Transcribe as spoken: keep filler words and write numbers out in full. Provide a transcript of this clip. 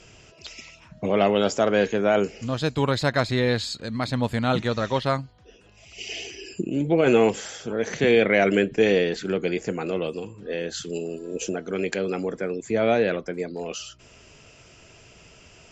Hola, buenas tardes, ¿qué tal? No sé, tu resaca si es más emocional que otra cosa. Bueno, es que realmente es lo que dice Manolo, ¿no? Es, un, es una crónica de una muerte anunciada, ya lo teníamos